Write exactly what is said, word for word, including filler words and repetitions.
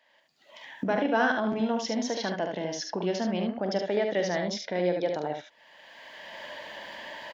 Va arribar el mil nou-cents seixanta-tres, curiosament quan ja feia tres anys que hi havia telèfon.